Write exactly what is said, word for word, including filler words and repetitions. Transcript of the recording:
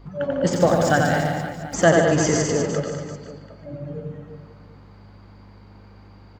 Spots आ जाए सारे pieces के ऊपर।